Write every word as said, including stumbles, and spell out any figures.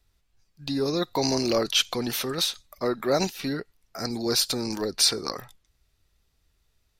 The other common large conifers are grand fir and western red cedar.